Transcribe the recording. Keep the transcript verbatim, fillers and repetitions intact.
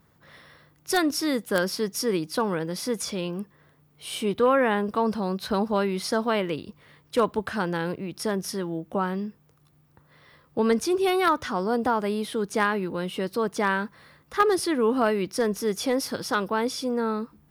政治则是治理众人的事情，许多人共同存活于社会里，就不可能与政治无关。我们今天要讨论到的艺术家与文学作家，他们是如何与政治牵扯上关系呢？